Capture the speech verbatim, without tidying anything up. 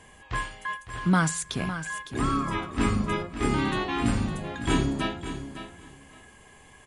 Maschie. Maschie.